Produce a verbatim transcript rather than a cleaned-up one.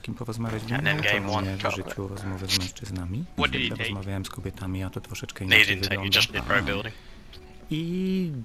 kim porozmawiać, bo nie nauczono mnie w życiu rozmowy z mężczyznami. Rozmawiałem z kobietami, a to troszeczkę inaczej wygląda. I